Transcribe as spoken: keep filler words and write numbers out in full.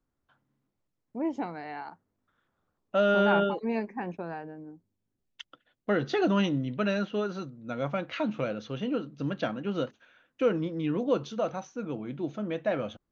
为什么呀？从哪方呃，面看出来的呢？不是这个东西，你不能说是哪个方面看出来的。首先就是怎么讲呢？就是就是你你如果知道它四个维度分别代表什么。